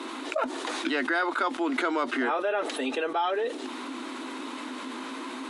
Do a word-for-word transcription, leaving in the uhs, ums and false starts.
Yeah, grab a couple and come up here. Now that I'm thinking about it,